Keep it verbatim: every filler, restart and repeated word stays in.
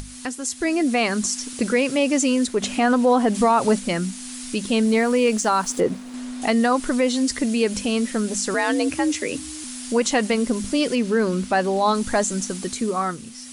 As the spring advanced, the great magazines which Hannibal had brought with him became nearly exhausted, and no provisions could be obtained from the surrounding country, which had been completely ruined by the long presence of the two armies.